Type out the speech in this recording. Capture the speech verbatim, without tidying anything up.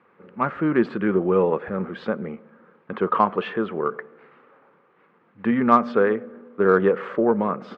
My food is to do the will of him who sent me and to accomplish his work. Do you not say, there are yet four months,